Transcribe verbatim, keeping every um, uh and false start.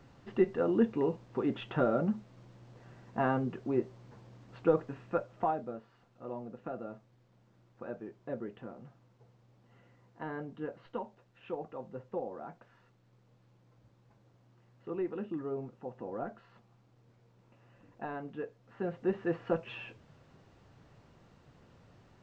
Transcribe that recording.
lift it a little for each turn, and we stroke the f fibers along the feather for every, every turn. And uh, stop short of the thorax, so leave a little room for thorax. And uh, since this is such